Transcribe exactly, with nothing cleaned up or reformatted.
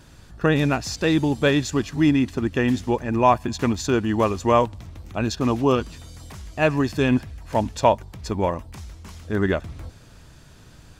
creating that stable base which we need for the games, but in life it's going to serve you well as well, and it's going to work everything from top to bottom. Here we go.